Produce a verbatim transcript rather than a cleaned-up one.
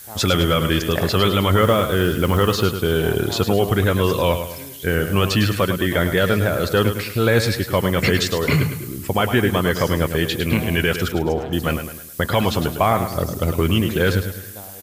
Så lader vi være med det i stedet for. Så vel, lad mig høre dig, øh, lad mig høre dig sætte, øh, sætte nogle ord på det her med, og øh, nu har jeg teaset for det en del gange. Det er den her, altså det er jo den klassiske coming of age story. For mig bliver det ikke meget mere coming of age end, end et efterskoleår, fordi man, man kommer som et barn, der har gået niende klasse,